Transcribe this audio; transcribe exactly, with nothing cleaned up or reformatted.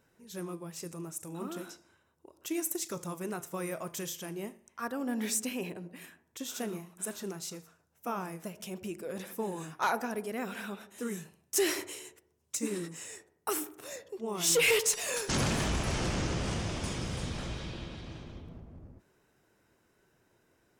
że mogłaś się do nas dołączyć. Czy jesteś gotowy na twoje oczyszczenie? I don't understand. Czyszczenie zaczyna się w five. That can't be good. Four. I gotta get out. Three. Two. One. Shit!